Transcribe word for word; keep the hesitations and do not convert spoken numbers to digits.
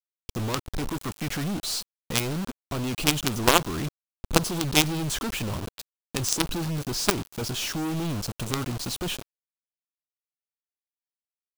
the marked paper for future use, and, on the occasion of the robbery, penciled a dated inscription on it, and slipped it into the safe as a sure means of diverting suspicion.